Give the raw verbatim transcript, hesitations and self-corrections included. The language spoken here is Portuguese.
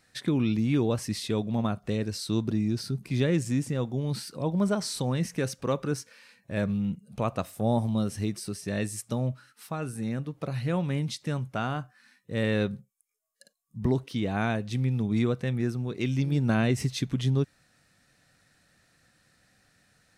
Acho que eu li ou assisti alguma matéria sobre isso, que já existem alguns, algumas ações que as próprias é, plataformas, redes sociais estão fazendo para realmente tentar é, bloquear, diminuir ou até mesmo eliminar esse tipo de notícia.